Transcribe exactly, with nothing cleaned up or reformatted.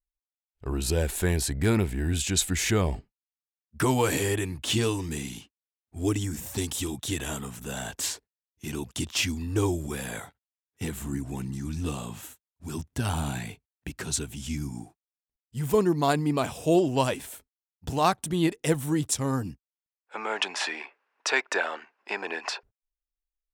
Or is that fancy gun of yours just for show? Go ahead and kill me. What do you think you'll get out of that? It'll get you nowhere. Everyone you love will die because of you. You've undermined me my whole life. Blocked me at every turn. Emergency. Takedown imminent.